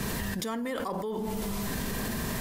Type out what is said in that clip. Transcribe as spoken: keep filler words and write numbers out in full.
জন্মের অব্য